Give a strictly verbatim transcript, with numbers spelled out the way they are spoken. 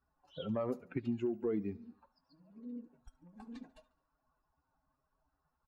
At the moment the pigeons are all breeding.